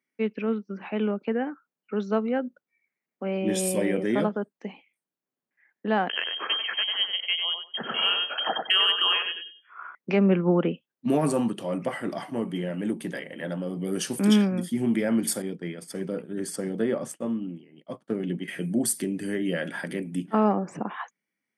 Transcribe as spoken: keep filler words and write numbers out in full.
شوية رز حلوة كده، رز أبيض مش صيادية؟ وسلطة لأ. جنب البوري. معظم بتوع البحر الأحمر بيعملوا كده، يعني أنا ما ما شُفتش حد إمم. فيهم بيعمل صيادية، الصيد الصيادية أصلًا يعني أكتر اللي بيحبوه إسكندرية الحاجات دي. آه صح.